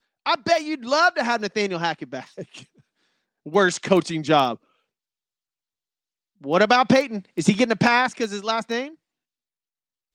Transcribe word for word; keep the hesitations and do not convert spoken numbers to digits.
I bet you'd love to have Nathaniel Hackett back. Worst coaching job. What about Peyton? Is he getting a pass because his last name?